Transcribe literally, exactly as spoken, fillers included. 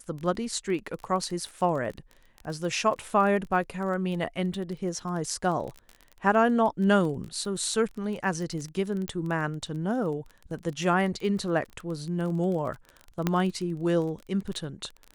the bloody streak across his forehead as the shot fired by Carramina entered his high skull, had I not known, so certainly as it is given to man to know, that the giant intellect was no more, the mighty will impotent,